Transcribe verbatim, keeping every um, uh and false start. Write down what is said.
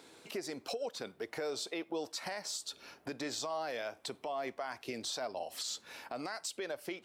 Is important because it will test the desire to buy back in sell-offs, and that's been a feature